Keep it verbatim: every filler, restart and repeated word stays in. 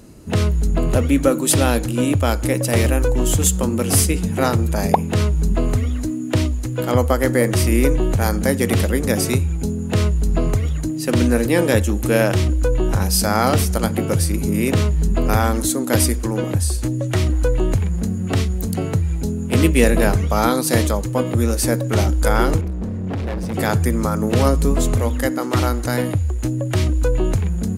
Lebih bagus lagi pakai cairan khusus pembersih rantai. Kalau pakai bensin, rantai jadi kering gak sih? Sebenarnya nggak juga, asal setelah dibersihin langsung kasih pelumas. Ini biar gampang, saya copot wheelset belakang dan sikatin manual tuh sproket sama rantai.